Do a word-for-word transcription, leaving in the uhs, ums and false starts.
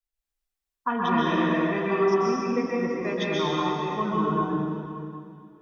Al genere vengono ascritte le specie note con nome.